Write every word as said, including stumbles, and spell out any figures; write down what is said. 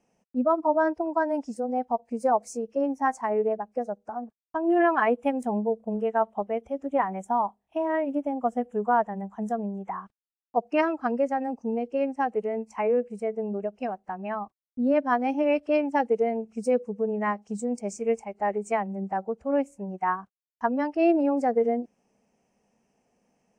이번 법안 통과는 기존의 법 규제 없이 게임사 자율에 맡겨졌던 확률형 아이템 정보 공개가 법의 테두리 안에서 해야 할 일이 된 것에 불과하다는 관점입니다. 업계 한 관계자는 국내 게임사들은 자율 규제 등 노력해왔다며 이에 반해 해외 게임사들은 규제 부분이나 기준 제시를 잘 따르지 않는다고 토로했습니다. 반면 게임 이용자들은